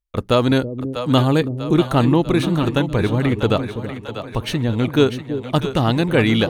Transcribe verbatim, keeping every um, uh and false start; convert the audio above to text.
ഭർത്താവിന് നാളെ ഒരു കണ്ണോപ്പറേഷൻ നടത്താൻ പരിപാടിയിട്ടതാ, പക്ഷെ ഞങ്ങൾക്ക് അത് താങ്ങാൻ കഴിയില്ല.